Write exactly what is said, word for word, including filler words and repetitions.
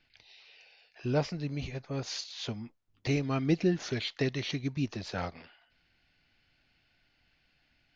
Lassen Sie mich etwas zum Thema Mittel für städtische Gebiete sagen.